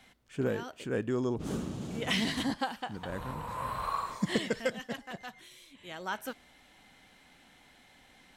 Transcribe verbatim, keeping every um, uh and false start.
Should well, I should I do a little yeah. in the background? Yeah, lots of